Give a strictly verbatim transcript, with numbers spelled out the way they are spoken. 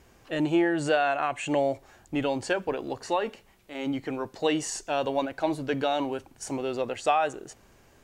And here's uh, an optional needle and tip, what it looks like. And you can replace uh, the one that comes with the gun with some of those other sizes.